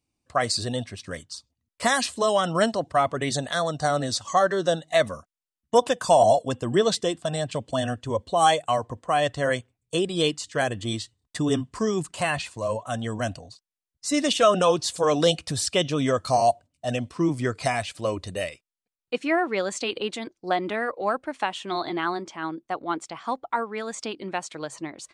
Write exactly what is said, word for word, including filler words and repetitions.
prices and interest rates. Cash flow on rental properties in Allentown is harder than ever. Book a call with the Real Estate Financial Planner to apply our proprietary eighty-eight strategies to improve cash flow on your rentals. See the show notes for a link to schedule your call and improve your cash flow today. If you're a real estate agent, lender, or professional in Allentown that wants to help our real estate investor listeners,